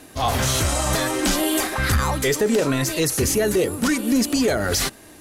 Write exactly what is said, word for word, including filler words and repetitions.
Oh. Este viernes, especial de Britney Spears.